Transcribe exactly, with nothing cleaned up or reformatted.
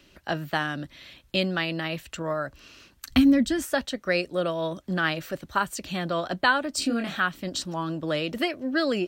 of them in my knife drawer. And they're just such a great little knife with a plastic handle, about a two and a half inch long blade that really